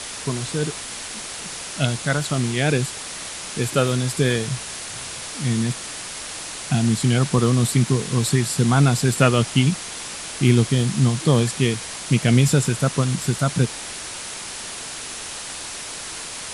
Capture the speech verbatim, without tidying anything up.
conocer uh, caras familiares. He estado en este, en este uh, misionero por unos cinco o seis semanas. He estado aquí y lo que noto es que mi camisa se está, se está apretando.